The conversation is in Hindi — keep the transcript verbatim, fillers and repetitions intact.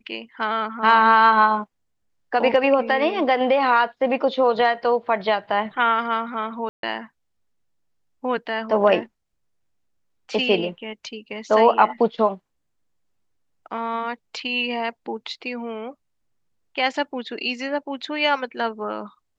के, हाँ हाँ हाँ। हाँ हाँ। कभी कभी ओके। होता नहीं है, गंदे हाथ से भी कुछ हो जाए तो फट जाता है। हाँ हाँ हाँ, होता है होता है तो होता है। वही, इसीलिए। ठीक है ठीक है, तो सही अब है। पूछो। आ ठीक है, पूछती हूँ। कैसा पूछूं, इजी सा पूछूं या मतलब